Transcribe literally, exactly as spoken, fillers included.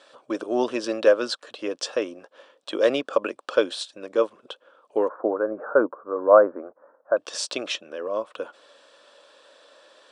with all his endeavours, could he attain to any public post in the government, or afford any hope of arriving at distinction thereafter.